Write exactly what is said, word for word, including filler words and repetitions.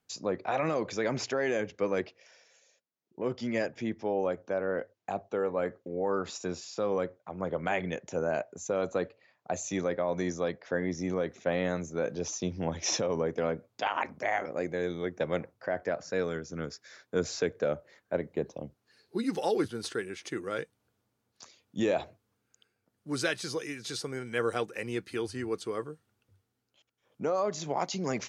like, I don't know, because like I'm straight edge, but like looking at people like that are at their like worst is so like, I'm like a magnet to that. So it's like, I see like all these like crazy like fans that just seem like so like, they're like, God damn it. Like they're like that cracked out sailors, and it was, it was sick though. I had a good time. Well, you've always been straight edge too, right? Yeah. Was that just like, it's just something that never held any appeal to you whatsoever? No, just watching like